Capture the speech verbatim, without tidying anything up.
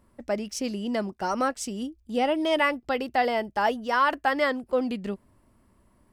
ಪರೀಕ್ಷೆಲಿ ನಮ್ ಕಾಮಾಕ್ಷಿ ಎರಡ್ನೇ ರ್ಯಾಂಕ್ ಪಡೀತಾಳೆ ಅಂತ ಯಾರ್ ತಾನೇ ಅನ್ಕೊಂಡಿದ್ರು?!